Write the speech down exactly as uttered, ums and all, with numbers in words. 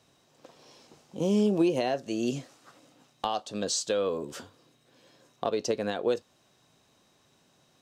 And we have the Optimus stove. I'll be taking that with